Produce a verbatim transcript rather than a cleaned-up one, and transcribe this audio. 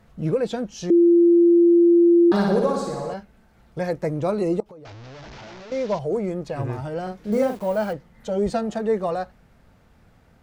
如果你想轉，好多時候咧，你係定咗你喐個人嘅。呢個好遠嚼埋去啦。呢一個咧係最新出呢個咧。